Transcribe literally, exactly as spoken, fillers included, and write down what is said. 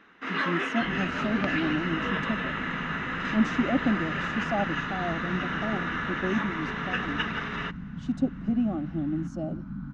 She sent her servant woman, and she took it. When she opened it, she saw the child, and behold, the baby was crying. She took pity on him and said,